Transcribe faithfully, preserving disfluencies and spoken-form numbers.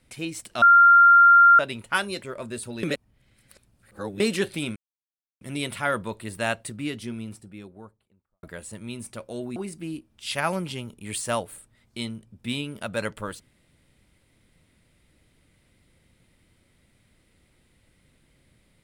taste of studying Tanya of this holy her major theme in the entire book is that to be a Jew means to be a work in progress. It means to always, always be challenging yourself in being a better person.